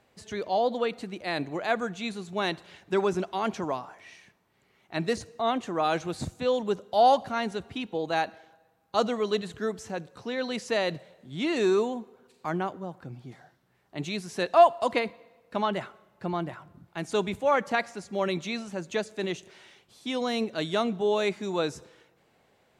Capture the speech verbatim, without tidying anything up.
history all the way to the end, wherever Jesus went, there was an entourage. And this entourage was filled with all kinds of people that other religious groups had clearly said, you are not welcome here. And Jesus said, oh, okay, come on down, come on down. And so before our text this morning, Jesus has just finished healing a young boy who was